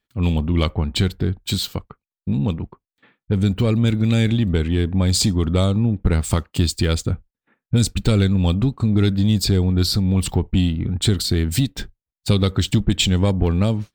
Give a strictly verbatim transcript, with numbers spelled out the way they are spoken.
Nu mă duc la concerte, ce să fac? Nu mă duc. Eventual merg în aer liber, e mai sigur, dar nu prea fac chestia asta. În spitale nu mă duc, în grădinițe unde sunt mulți copii încerc să evit, sau dacă știu pe cineva bolnav,